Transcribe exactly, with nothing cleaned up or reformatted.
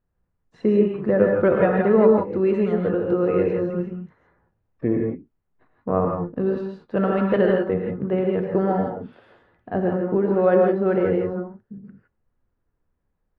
Sí, claro, pero obviamente como tú diseñándolo todo y eso, sí. Sí. Wow, eso es- suena muy interesante. Deberías como hacer un curso o algo sobre eso.